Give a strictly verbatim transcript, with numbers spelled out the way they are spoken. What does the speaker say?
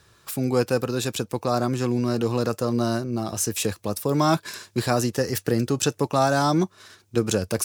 fungujete, protože předpokládám, že Luno je dohledatelné na asi všech platformách. Vycházíte i v printu, předpokládám. Dobře, tak